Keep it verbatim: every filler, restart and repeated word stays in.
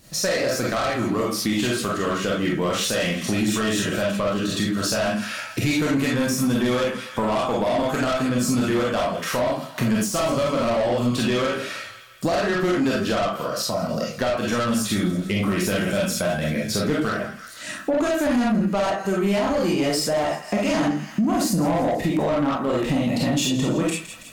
Say, as the guy who wrote speeches for George W. Bush saying, please raise your defense budget to two percent, he couldn't convince them to do it. Barack Obama could not convince them to do it. Donald Trump convinced some of them, but not all of them to do it. Vladimir Putin did the job for us, finally. Got the Germans to increase their defense spending, and so good for him. Well, good for him, but the reality is that, again, most normal people are not really paying attention to which